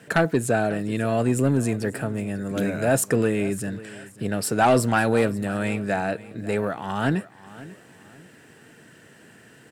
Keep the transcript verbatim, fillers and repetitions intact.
carpets out, and you know all these limousines are coming, and like yeah. the Escalades, and you know, so that was my way of knowing that they were on.